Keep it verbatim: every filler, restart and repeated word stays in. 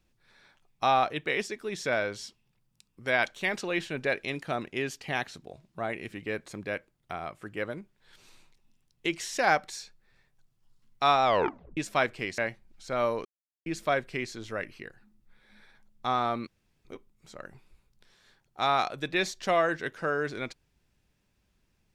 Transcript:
Uh, it basically says that cancellation of debt income is taxable, right, if you get some debt uh, forgiven, except uh, these five cases. Okay? So these five cases right here. Um, oops, sorry. Uh, the discharge occurs in a